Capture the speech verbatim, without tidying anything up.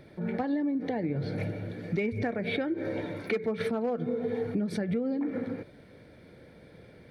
Parlamentarios de esta región que por favor nos ayuden